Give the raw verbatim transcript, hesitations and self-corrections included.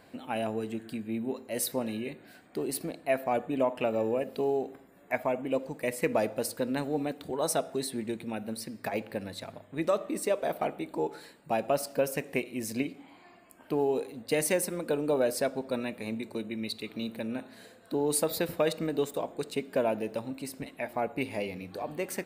आया हुआ है जो कि वीवो एस वन है ये, तो इसमें एफ आर पी लॉक लगा हुआ है। तो एफ आर पी लॉक को कैसे बाईपास करना है वो मैं थोड़ा सा आपको इस वीडियो के माध्यम से गाइड करना चाह रहा हूँ। विदाउट पीसी आप एफ आर पी को बाईपास कर सकते हैं ईजिली। तो जैसे जैसे मैं करूँगा वैसे आपको करना है, कहीं भी कोई भी मिस्टेक नहीं करना। तो सबसे फर्स्ट में दोस्तों आपको चेक करा देता हूँ कि इसमें एफ आर पी है या नहीं। तो आप देख सकते